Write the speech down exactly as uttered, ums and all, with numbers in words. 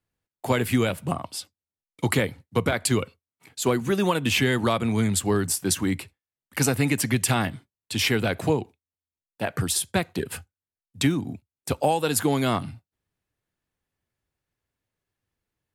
quite a few F-bombs. Okay, but back to it. So I really wanted to share Robin Williams' words this week because I think it's a good time to share that quote, that perspective, due to all that is going on.